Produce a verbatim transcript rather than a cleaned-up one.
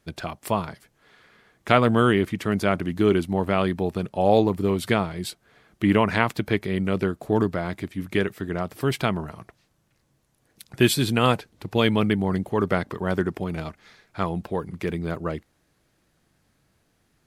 the top five. Kyler Murray, if he turns out to be good, is more valuable than all of those guys, but you don't have to pick another quarterback if you get it figured out the first time around. This is not to play Monday morning quarterback, but rather to point out how important getting that right